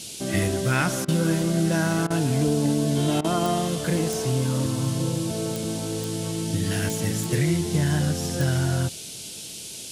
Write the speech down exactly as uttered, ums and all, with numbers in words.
El vacío en la luna creció, las estrellas